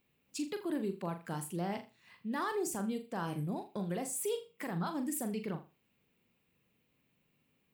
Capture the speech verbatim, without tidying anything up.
சிட்டுக்குருவி பாட்காஸ்ட்ல நானும் சம்யுக்தா அருணும் உங்களை சீக்கிரமா வந்து சந்திக்கிறோம்.